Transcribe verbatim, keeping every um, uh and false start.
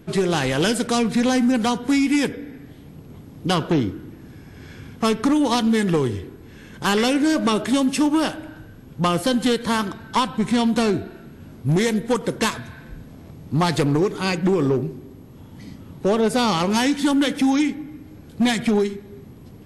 chưa lại à lấy sao chưa lại miền đào pi điệt đào pi rồi kêu ăn miền lùi à lấy đó bà nhom chụp á bà sân chơi thang ắt bị nhom từ miền Phật tất cả mà chấm nốt ai đua lúng có được sao ngày nhom lại chui nghe chui